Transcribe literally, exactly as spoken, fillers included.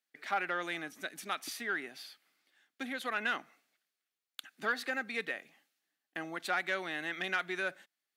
They caught it early and it's not, it's not serious. But here's what I know. There's going to be a day in which I go in. It may not be the